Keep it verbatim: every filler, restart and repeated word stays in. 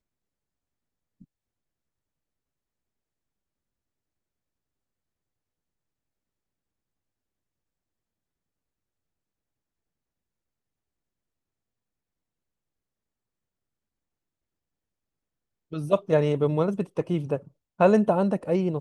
بالظبط. يعني بمناسبة التكييف ده، هل انت عندك اي